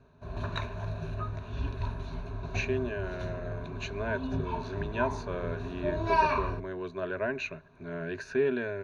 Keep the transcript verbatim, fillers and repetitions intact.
Общение начинает заменяться, и то, как мы его знали раньше, Excel,